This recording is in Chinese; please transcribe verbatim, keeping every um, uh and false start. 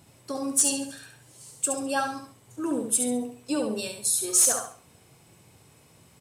东京中央陆军幼年学校。